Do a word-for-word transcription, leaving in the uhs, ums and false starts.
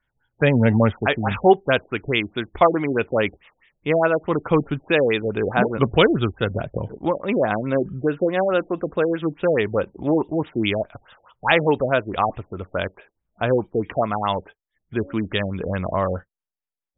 thing. Like most I, I hope that's the case. There's part of me that's like, yeah, that's what a coach would say. That it hasn't. Well, the players have said that though. Well, yeah, and there's like, yeah, that's what the players would say. But we'll we'll see. I, I hope it has the opposite effect. I hope they come out this weekend and are